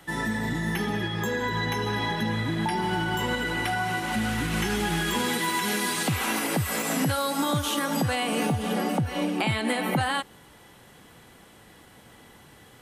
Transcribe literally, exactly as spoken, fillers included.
No more champagne, and if I